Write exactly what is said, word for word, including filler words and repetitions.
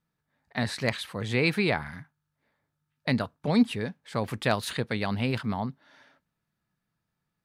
En slechts voor zeven jaar. En dat pontje, zo vertelt schipper Jan Hegeman,